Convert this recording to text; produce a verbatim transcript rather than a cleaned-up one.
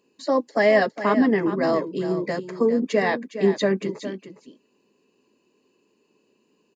also played a prominent role in the Punjab insurgency.